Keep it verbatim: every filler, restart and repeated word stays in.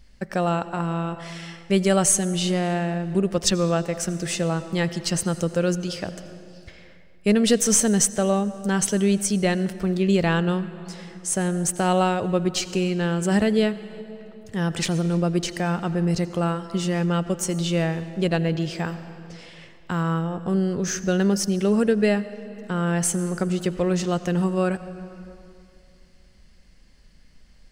A věděla jsem, že budu potřebovat, jak jsem tušila, nějaký čas na to to rozdýchat. Jenomže co se nestalo, následující den v pondělí ráno jsem stála u babičky na zahradě a přišla za mnou babička, aby mi řekla, že má pocit, že děda nedýchá. A on už byl nemocný dlouhodobě a já jsem okamžitě položila ten hovor